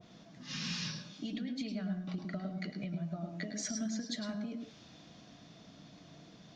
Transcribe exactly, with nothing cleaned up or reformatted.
I due giganti Gog e Magog sono associati